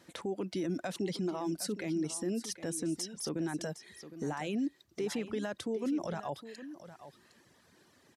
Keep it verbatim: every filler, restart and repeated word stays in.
Defibrillatoren, die im öffentlichen Raum zugänglich sind. Das sind sogenannte Laiendefibrillatoren oder auch